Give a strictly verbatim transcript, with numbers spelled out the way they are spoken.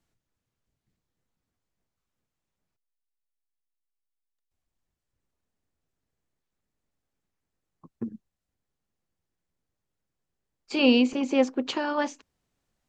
Sí, sí, sí, he escuchado esto